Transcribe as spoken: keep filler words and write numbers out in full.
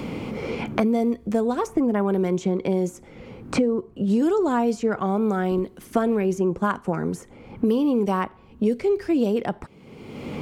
And then the last thing that I want to mention is to utilize your online fundraising platforms, meaning that you can create a